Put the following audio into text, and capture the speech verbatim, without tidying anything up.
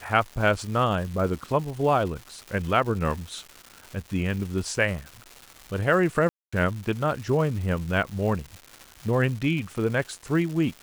half past nine by the clump of lilacs and laburnums at the end of the stand. But Harry Feversham did not join him that morning, nor indeed for the next three weeks.